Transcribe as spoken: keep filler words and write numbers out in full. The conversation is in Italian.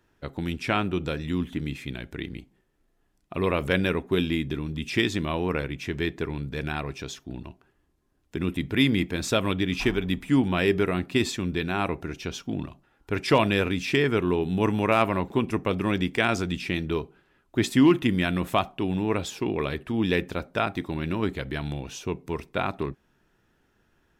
cominciando dagli ultimi fino ai primi. Allora vennero quelli dell'undicesima ora e ricevettero un denaro ciascuno. Venuti i primi pensavano di ricevere di più, ma ebbero anch'essi un denaro per ciascuno. Perciò nel riceverlo mormoravano contro il padrone di casa dicendo: questi ultimi hanno fatto un'ora sola e tu li hai trattati come noi che abbiamo sopportato.